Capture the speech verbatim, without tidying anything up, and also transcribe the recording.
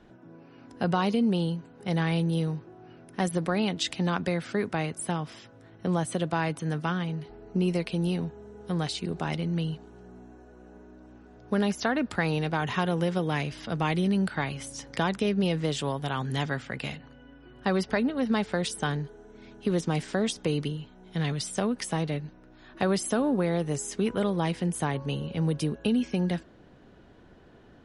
Abide in me, and I in you. As the branch cannot bear fruit by itself, unless it abides in the vine, neither can you, unless you abide in me. When I started praying about how to live a life abiding in Christ, God gave me a visual that I'll never forget. I was pregnant with my first son. He was my first baby, and I was so excited. I was so aware of this sweet little life inside me and would do anything to